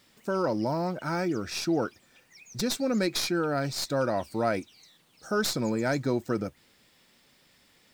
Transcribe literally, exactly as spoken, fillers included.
prefer a long eye or short. Just want to make sure I start off right. Personally, I go for the